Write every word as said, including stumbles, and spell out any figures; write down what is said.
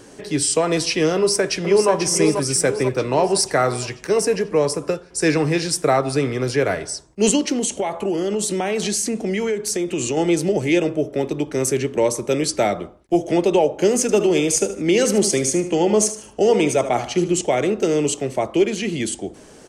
que só neste ano sete mil novecentos e setenta novos casos de câncer de próstata sejam registrados em Minas Gerais. Nos últimos quatro anos, mais de cinco mil e oitocentos homens morreram por conta do câncer de próstata no estado. Por conta do alcance da doença, mesmo sem sintomas, homens a partir dos quarenta anos com fatores de risco